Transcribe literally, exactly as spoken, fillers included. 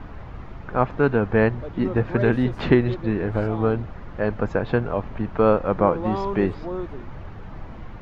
After the ban, it definitely changed the environment and perception of people about this space.